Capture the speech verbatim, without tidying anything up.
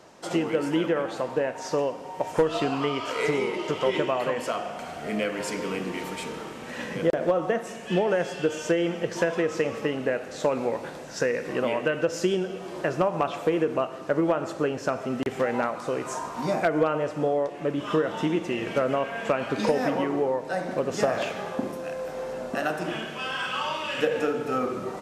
Still the leaders of that, so of course you need to, to talk it about it. It comes up in every single interview for sure. Yeah. yeah, well that's more or less the same, exactly the same thing that Soilwork said, you know, yeah. that the scene has not much faded, but everyone is playing something different now, so it's, yeah. everyone has more maybe creativity, they're not trying to copy yeah, well, you or, like, or the yeah. such. And I think the, the, the